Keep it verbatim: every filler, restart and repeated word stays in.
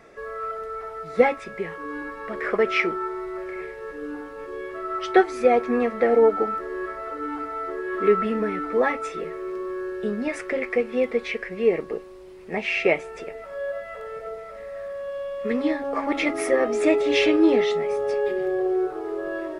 Я тебя подхвачу. Что взять мне в дорогу? Любимое платье и несколько веточек вербы на счастье. Мне хочется взять еще нежность,